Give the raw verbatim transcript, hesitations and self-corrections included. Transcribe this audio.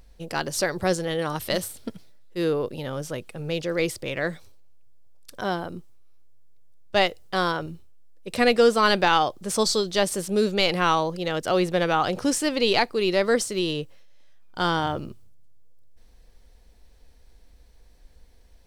you got a certain president in office who, you know, is like a major race baiter. Um, but um, it kind of goes on about the social justice movement and how, you know, it's always been about inclusivity, equity, diversity. Um,